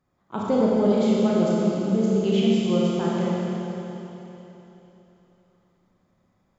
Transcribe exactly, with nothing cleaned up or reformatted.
After the police report was made, investigations were started.